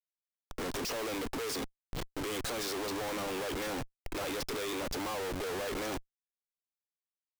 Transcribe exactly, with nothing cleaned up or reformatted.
and controlling the present, being conscious of what's going on right now. Not yesterday, not tomorrow, but right now.